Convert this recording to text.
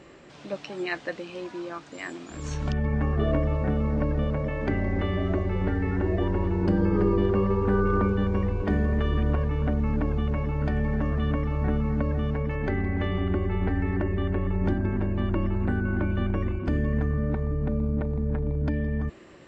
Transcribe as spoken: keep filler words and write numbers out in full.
looking at the behavior of the animals.